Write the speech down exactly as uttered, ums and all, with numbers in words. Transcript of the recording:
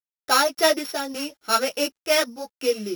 कालच्या दिसांनी हांवें एक कॅब बूक केल्ली